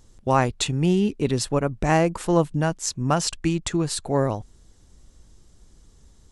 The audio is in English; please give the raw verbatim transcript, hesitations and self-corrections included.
Why, to me it is what a bag full of nuts must be to a squirrel.